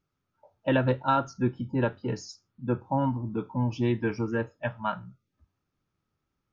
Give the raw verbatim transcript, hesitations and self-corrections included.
Elle avait hâte de quitter la pièce, de prendre de congé de Joseph Herman.